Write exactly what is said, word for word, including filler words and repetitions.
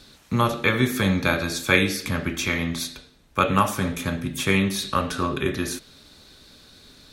Not everything that is faced can be changed, but nothing can be changed until it is.